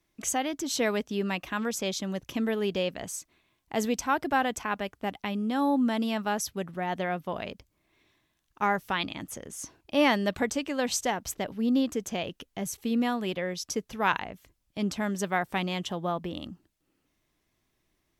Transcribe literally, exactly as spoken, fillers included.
Excited to share with you my conversation with Kimberly Davis as we talk about a topic that I know many of us would rather avoid, our finances, and the particular steps that we need to take as female leaders to thrive in terms of our financial well-being.